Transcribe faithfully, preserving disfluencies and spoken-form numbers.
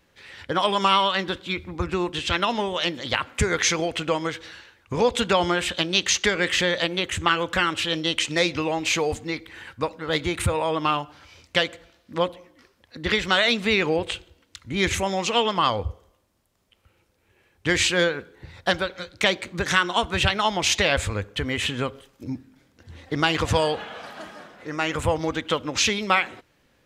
En allemaal, en dat, ik bedoel, het zijn allemaal en, ja, Turkse Rotterdammers. Rotterdammers en niks Turkse en niks Marokkaanse en niks Nederlandse of niks, wat weet ik veel allemaal. Kijk, wat, er is maar één wereld, die is van ons allemaal. Dus, uh, en we, kijk, we, gaan, we zijn allemaal sterfelijk, tenminste, dat, in mijn geval, in mijn geval moet ik dat nog zien, maar...